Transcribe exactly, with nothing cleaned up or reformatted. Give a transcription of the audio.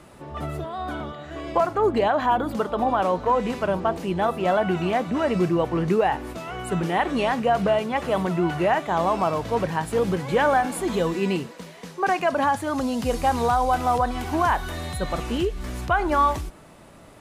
Portugal harus bertemu Maroko di perempat final Piala Dunia dua ribu dua puluh dua. Sebenarnya gak banyak yang menduga kalau Maroko berhasil berjalan sejauh ini. Mereka berhasil menyingkirkan lawan-lawan yang kuat seperti Spanyol,